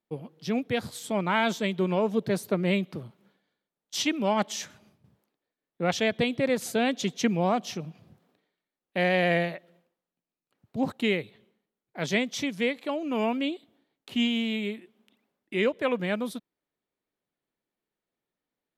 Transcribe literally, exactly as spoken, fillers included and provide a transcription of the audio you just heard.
de um personagem do Novo Testamento, Timóteo. Eu achei até interessante Timóteo, é, porque a gente vê que é um nome que eu, pelo menos,